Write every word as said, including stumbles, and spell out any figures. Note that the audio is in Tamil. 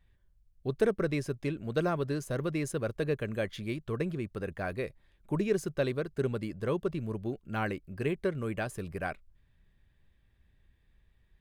உத்தரப்பிரதேசத்தில் முதலாவது சர்வதேச வர்த்தக கண்காட்சியை தொடங்கி வைப்பதற்காக குடியரசுத் தலைவர் திருமதி திரௌபதி முர்மு நாளை கிரேட்டர் நொய்டா செல்கிறார்.